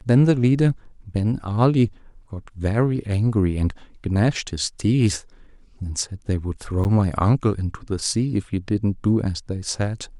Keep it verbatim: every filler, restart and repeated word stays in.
Then the leader, Ben Ali, got very angry and gnashed his teeth and said they would throw my uncle into the sea if he didn't do as they said.